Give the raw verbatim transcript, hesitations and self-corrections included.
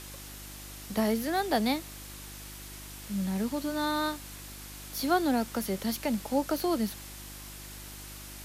大豆なんだね。でもなるほどな。千葉の落花生確かに高価そうです。